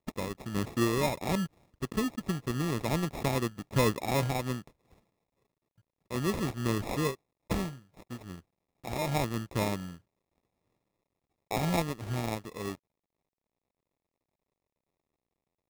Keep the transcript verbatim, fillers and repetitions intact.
starting this year out. I'm, the crazy thing for me is I'm excited because I haven't, and this is no shit, excuse me, I haven't, um, I haven't had a